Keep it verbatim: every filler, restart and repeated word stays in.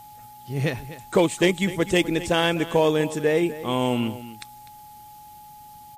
Yeah. Coach, thank you for taking the time to call in today. Um,